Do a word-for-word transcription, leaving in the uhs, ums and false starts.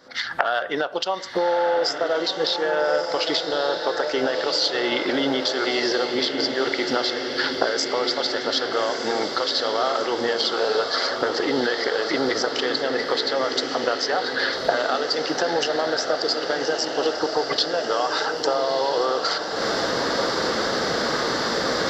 I na początku staraliśmy się, poszliśmy po takiej najprostszej linii, czyli zrobiliśmy zbiórki w naszych społecznościach naszego kościoła, również w innych, w innych zaprzyjaźnionych kościołach czy fundacjach, ale dzięki temu, że mamy status organizacji pożytku publicznego, to